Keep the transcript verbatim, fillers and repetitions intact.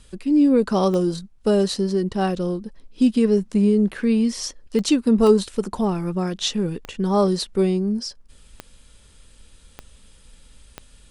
Can you recall those verses entitled, He giveth the increase, that you composed for the choir of our church in Holly Springs?